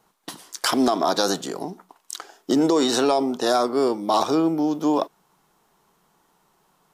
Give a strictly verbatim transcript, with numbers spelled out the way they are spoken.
캄남 아자드지요. 인도 이슬람 대학의 마흐무드